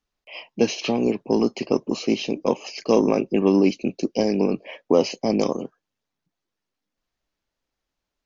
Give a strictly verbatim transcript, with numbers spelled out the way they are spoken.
The stronger political position of Scotland in relation to England was another.